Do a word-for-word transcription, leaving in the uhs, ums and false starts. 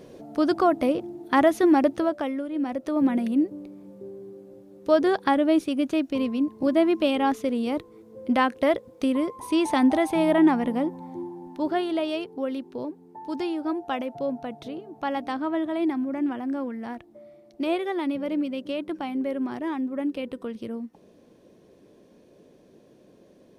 புதுக்கோட்டை அரசு மருத்துவக் கல்லூரி மருத்துவமனையின் பொது அறுவை சிகிச்சை பிரிவின் உதவி பேராசிரியர் டாக்டர் திரு சி சந்திரசேகரன் அவர்கள் புகையிலையை ஒழிப்போம், புது யுகம் படைப்போம் பற்றி பல தகவல்களை நம்முடன் வழங்க உள்ளார். நேயர்கள் அனைவரும் இதை கேட்டு பயன்பெறுமாறு அன்புடன் கேட்டுக்கொள்கிறோம்.